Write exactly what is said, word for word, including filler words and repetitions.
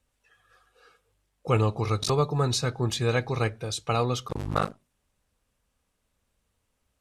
Quan el corrector va començar a considerar correctes paraules com "mà".